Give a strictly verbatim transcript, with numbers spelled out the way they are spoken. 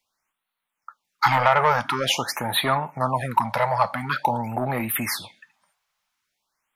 A lo largo de toda su extensión no nos encontramos apenas con ningún edificio.